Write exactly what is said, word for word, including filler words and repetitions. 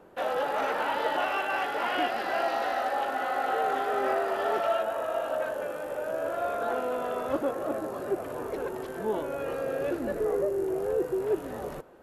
뭐